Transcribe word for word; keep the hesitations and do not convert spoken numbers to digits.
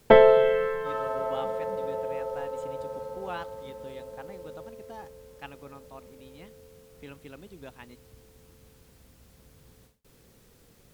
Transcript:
gitu. Boba Fett juga ternyata di sini cukup kuat gitu, yang karena yang gue tahu kan kita karena gue nonton ininya film-filmnya juga hanya